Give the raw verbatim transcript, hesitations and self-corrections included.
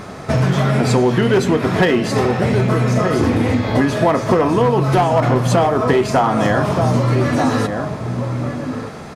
And so we'll do this with the paste. We just want to put a little dollop of solder paste on there.